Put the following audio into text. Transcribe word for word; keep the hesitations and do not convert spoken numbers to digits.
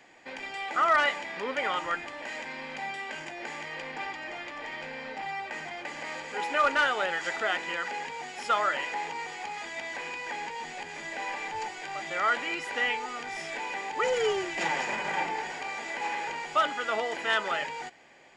Alright, moving onward. There's no Annihilator to crack here. Sorry. But there are these things. Whee! Fun for the whole family.